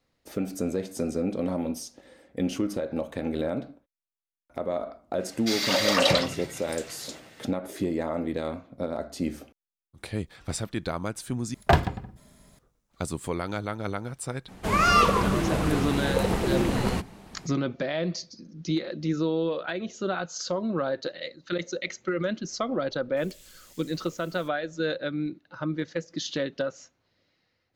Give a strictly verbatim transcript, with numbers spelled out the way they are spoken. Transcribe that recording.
fünfzehn, sechzehn sind und haben uns in Schulzeiten noch kennengelernt. Aber als Duo Companion Songs jetzt seit knapp vier Jahren wieder äh, aktiv. Okay, was habt ihr damals für Musik? Also vor langer, langer, langer Zeit? Damals hatten wir so eine, ähm, so eine Band, die, die so eigentlich so eine Art Songwriter, vielleicht so Experimental Songwriter Band. Und interessanterweise ähm, haben wir festgestellt, dass